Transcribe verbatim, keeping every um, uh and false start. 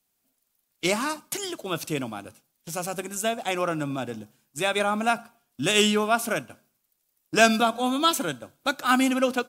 ይሄ ትልቁ መፍትሄ ነው ማለት ተሳሳተ ግንዛቤ አይኖርንም አይደለም እግዚአብሔር አምላክ ለኢዮብ አስረዳው ለእንባቆም አስረዳው በቃ አሜን ብለው